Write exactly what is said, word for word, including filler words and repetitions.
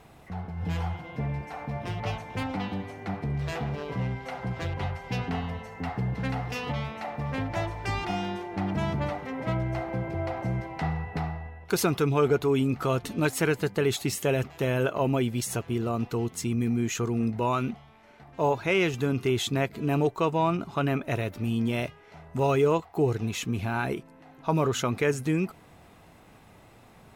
Köszöntöm hallgatóinkat nagy szeretettel és tisztelettel a mai Visszapillantó című műsorunkban. A helyes döntésnek nem oka van, hanem eredménye. Vallja Kornis Mihály. Hamarosan kezdünk.